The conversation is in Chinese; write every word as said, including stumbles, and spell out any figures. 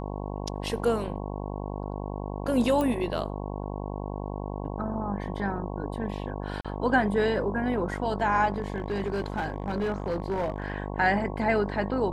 是更更优于的。哦，是这样子，确实，我感觉我感觉有时候大家就是对这个团团队合作还还有还都有